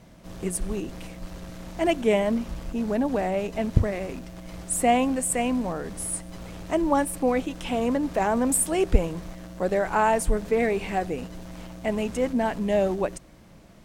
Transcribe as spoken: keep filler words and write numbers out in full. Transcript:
is weak. And again he went away and prayed, saying the same words. And once more he came and found them sleeping, for their eyes were very heavy, and they did not know what to do.